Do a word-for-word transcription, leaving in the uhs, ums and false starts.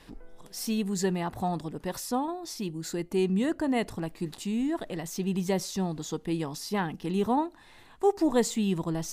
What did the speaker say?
Si vous aimez apprendre le persan, si vous souhaitez mieux connaître la culture et la civilisation de ce pays ancien qu'est l'Iran, vous pourrez suivre la